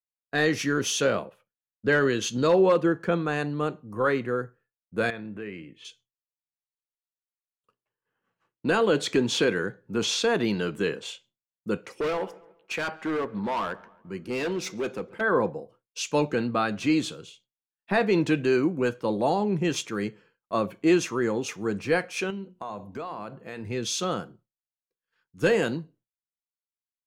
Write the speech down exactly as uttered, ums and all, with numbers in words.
as yourself. There is no other commandment greater than these. Now let's consider the setting of this. The twelfth chapter of Mark begins with a parable spoken by Jesus, having to do with the long history of Israel's rejection of God and His Son. Then,